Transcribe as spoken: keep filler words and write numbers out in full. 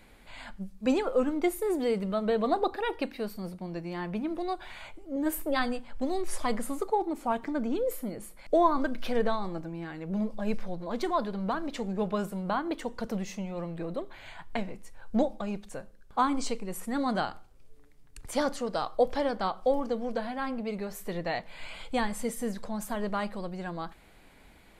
Benim önümdesiniz bile dedi. Bana bakarak yapıyorsunuz bunu dedi. Yani benim bunu nasıl, yani bunun saygısızlık olduğunu farkında değil misiniz? O anda bir kere daha anladım yani bunun ayıp olduğunu. Acaba diyordum ben mi çok yobazım, ben mi çok katı düşünüyorum diyordum. Evet, bu ayıptı. Aynı şekilde sinemada, tiyatroda, operada, orada burada herhangi bir gösteride, yani sessiz bir konserde belki olabilir ama